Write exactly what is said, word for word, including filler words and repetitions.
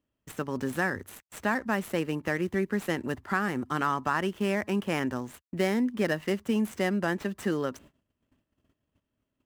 desserts. Start by saving thirty-three percent with Prime on all body care and candles. Then get a fifteen stem bunch of tulips.